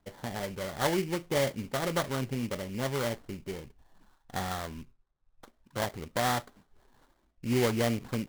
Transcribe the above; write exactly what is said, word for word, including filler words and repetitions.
I'd uh, always looked at and thought about renting, but I never actually did. Um, back in the box, you are young Clint